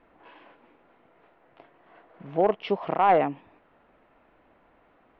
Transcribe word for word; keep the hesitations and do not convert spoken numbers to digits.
Вор Чухрая.